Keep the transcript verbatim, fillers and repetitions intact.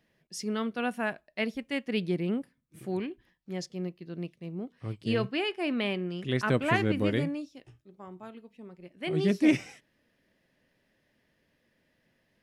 Συγγνώμη, τώρα θα έρχεται triggering, full, μιας και είναι και το nickname μου, okay. η οποία η καημένη, κλείστε απλά επειδή δεν, δεν είχε... Λοιπόν, πάω λίγο πιο μακριά. Δεν oh, είχε... Γιατί?